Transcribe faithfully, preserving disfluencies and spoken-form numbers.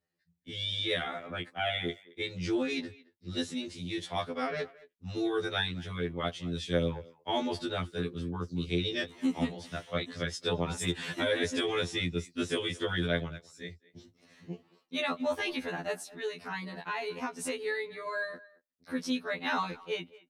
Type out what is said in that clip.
Yeah, like I enjoyed listening to you talk about it more than I enjoyed watching the show. Almost enough that it was worth me hating it. Almost, not quite, because I still want to see. I, I still want to see the the silly story that I wanted to see. You know, well, thank you for that. That's really kind. And I have to say, hearing your critique right now, it, it